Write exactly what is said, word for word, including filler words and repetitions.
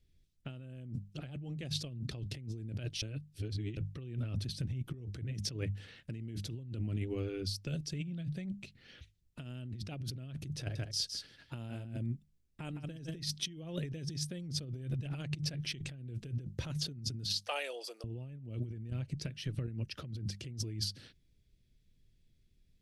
And um, I had one guest on called Kingsley Nebetscher, a brilliant artist, and he grew up in Italy, and he moved to London when he was thirteen, I think. And his dad was an architect. Um, and there's this duality, there's this thing, so the, the architecture kind of, the, the patterns and the styles and the line work within the architecture very much comes into Kingsley's